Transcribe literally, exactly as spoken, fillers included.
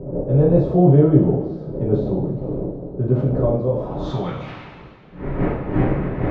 And then there's four variables in a story, the different kinds of soil.